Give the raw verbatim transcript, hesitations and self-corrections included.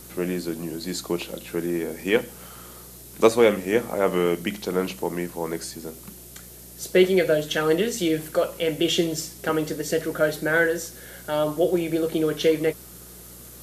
Really, the new this coach actually uh, here. That's why I'm here. I have a big challenge for me for next season. Speaking of those challenges, you've got ambitions coming to the Central Coast Mariners. Um, what will you be looking to achieve next?